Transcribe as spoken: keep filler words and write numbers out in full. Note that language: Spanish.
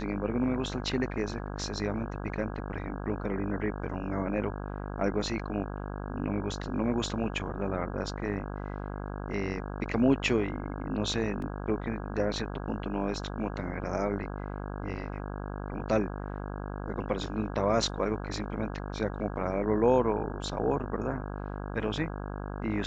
Sin embargo, no me gusta el chile que es excesivamente picante, por ejemplo, un Carolina Reaper o un habanero, algo así como no me gusta, no me gusta mucho, ¿verdad? La verdad es que eh, pica mucho y no sé, creo que ya a cierto punto no es como tan agradable eh, como tal, a comparación de un tabasco, algo que simplemente sea como para dar olor o sabor, ¿verdad? Pero sí, y